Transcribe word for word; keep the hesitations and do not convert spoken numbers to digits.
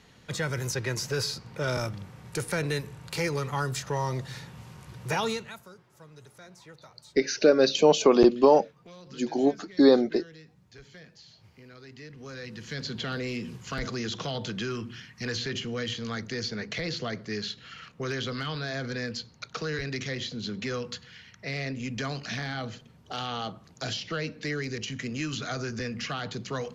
Much evidence against this uh, defendant, Kaitlin Armstrong. Valiant effort from the defense. Your thoughts? Exclamation sur les bancs du groupe U M P. You know, they did what a defense attorney, frankly, is called to do in a situation like this, in a case like this, where there's a mountain of evidence, clear indications of guilt, and you don't have uh, a straight theory that you can use other than try to throw